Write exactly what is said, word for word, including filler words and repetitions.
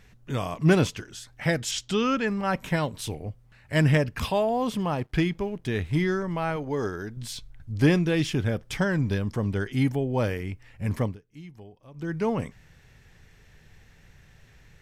uh, ministers had stood in my council and had caused my people to hear my words, then they should have turned them from their evil way and from the evil of their doing.